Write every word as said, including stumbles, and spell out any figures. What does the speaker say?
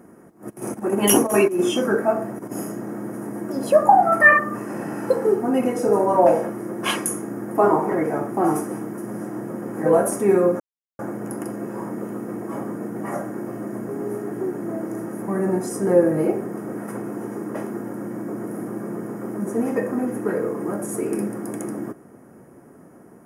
Want to hand Chloe the sugar cup? The sugar cup! Let me get to the little funnel. Here we go, funnel. Here, let's do... Pour it in there slowly. Is any of it coming through? Let's see.